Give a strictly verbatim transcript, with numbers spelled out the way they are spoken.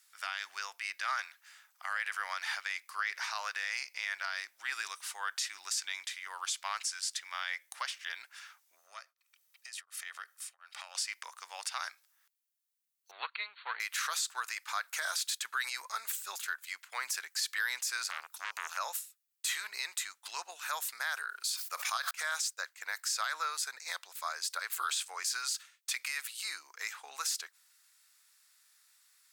thy will be done. All right, everyone, have a great holiday, and I really look forward to listening to your responses to my question, what is your favorite foreign policy book of all time? Looking for a trustworthy podcast to bring you unfiltered viewpoints and experiences on global health? Tune into Global Health Matters, the podcast that connects silos and amplifies diverse voices to give you a holistic